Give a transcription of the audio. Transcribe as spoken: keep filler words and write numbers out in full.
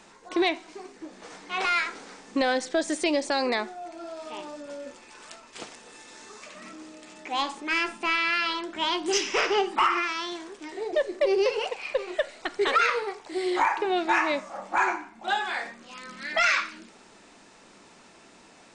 Come here. Hello. No, I'm supposed to sing a song now. Okay. Christmas time, Christmas time. Come over here.